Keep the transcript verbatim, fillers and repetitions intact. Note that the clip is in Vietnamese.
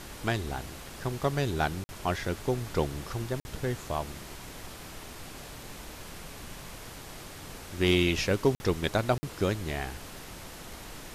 Máy lạnh, không có máy lạnh, họ sợ côn trùng, không dám thuê phòng. Vì sợ côn trùng người ta đóng cửa nhà.